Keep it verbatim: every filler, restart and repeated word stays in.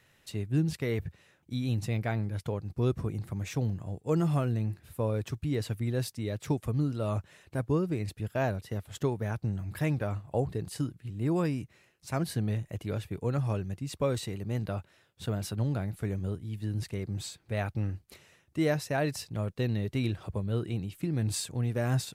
til videnskab. I En ting ad gangen, der står den både på information og underholdning, for Tobias og Vilas, de er to formidlere, der både vil inspirere dig til at forstå verden omkring dig og den tid, vi lever i, samtidig med, at de også vil underholde med de spøjse elementer, som altså nogle gange følger med i videnskabens verden. Det er særligt, når den del hopper med ind i filmens univers,